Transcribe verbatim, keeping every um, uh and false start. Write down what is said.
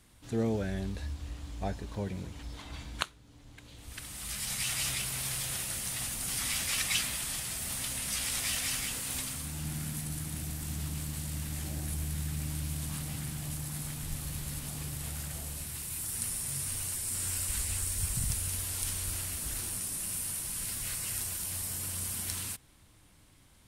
throw and arc accordingly.